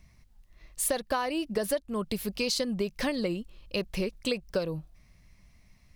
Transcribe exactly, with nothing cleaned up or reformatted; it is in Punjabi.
ਸਰਕਾਰੀ ਗਜ਼ਟ ਨੋਟੀਫਿਕੇਸ਼ਨ ਦੇਖਣ ਲਈ ਇੱਥੇ ਕਲਿੱਕ ਕਰੋ।